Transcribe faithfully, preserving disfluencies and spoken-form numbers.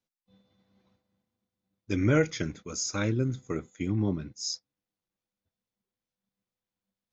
The merchant was silent for a few moments.